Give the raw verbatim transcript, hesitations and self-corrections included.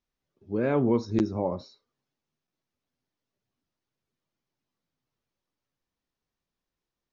Where was his horse?